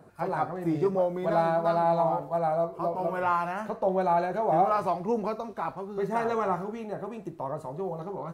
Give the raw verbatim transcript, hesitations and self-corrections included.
เขาหลับสี่ชั่วโมงมีเวลาเวลาเราเวลาเราเขาตรงเวลานะเขาตรงเวลาแล้วเขาบอกเวลาสองทุ่มเขาต้องกลับเขาคือไม่ใช่แล้วเวลาเขาวิ่งเนี่ยเขาวิ่งติดต่อกันสองชั่วโมงแล้วเขาบอกว่า